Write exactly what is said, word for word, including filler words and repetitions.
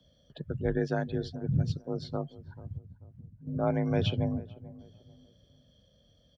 typically designed using the principles of non-imagining